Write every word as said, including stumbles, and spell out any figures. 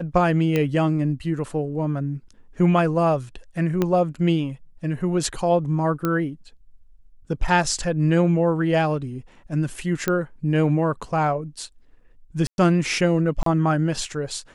by me a young and beautiful woman, whom I loved, and who loved me, and who was called Marguerite. The past had no more reality, and the future no more clouds. The sun shone upon my mistress,